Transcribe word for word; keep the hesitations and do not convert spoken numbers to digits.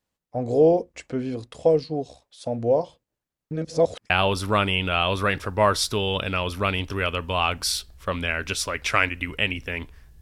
En gros, tu peux vivre trois jours sans boire. Sans... I was running, uh, I was writing for Barstool, and I was running three other blogs from there, just like trying to do anything.